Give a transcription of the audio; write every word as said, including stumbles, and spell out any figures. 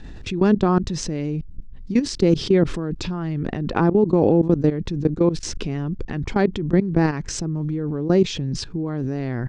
She went on to say, "You stay here for a time, and I will go over there to the ghosts' camp and try to bring back some of your relations who are there."